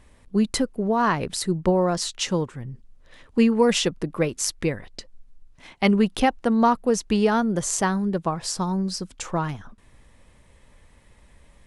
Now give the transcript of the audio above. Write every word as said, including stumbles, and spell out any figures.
We took wives who bore us children. We worshipped the Great Spirit. And we kept the Maquas beyond the sound of our songs of triumph.